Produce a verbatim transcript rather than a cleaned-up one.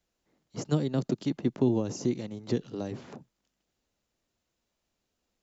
it's not enough to keep people who are sick and injured alive